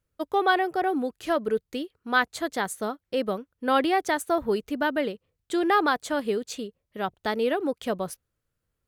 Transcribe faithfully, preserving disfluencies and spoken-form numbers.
ଲୋକମାନଙ୍କର ମୁଖ୍ୟ ବୃତ୍ତି ମାଛଚାଷ ଏବଂ ନଡ଼ିଆ ଚାଷ ହୋଇଥିବା ବେଳେ ଚୂନାମାଛ ହେଉଛି ରପ୍ତାନିର ମୁଖ୍ୟ ବସ୍ତୁ ।